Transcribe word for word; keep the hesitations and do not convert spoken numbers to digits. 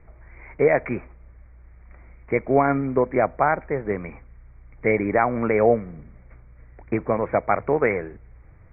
He aquí que cuando te apartes de mí, te herirá un león. Y cuando se apartó de él,